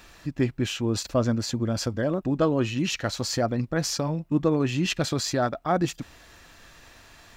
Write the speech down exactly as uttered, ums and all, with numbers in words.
de ter pessoas fazendo a segurança dela, toda a logística associada à impressão, toda a logística associada à distribuição.